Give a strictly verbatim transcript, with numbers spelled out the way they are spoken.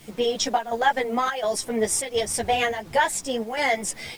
Beach, about eleven miles from the city of Savannah. Gusty winds